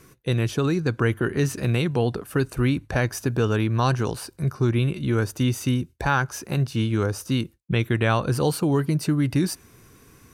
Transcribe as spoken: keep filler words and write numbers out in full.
Initially, the breaker is enabled for three P E G stability modules, including U S D C, PAX, and G U S D. MakerDAO is also working to reduce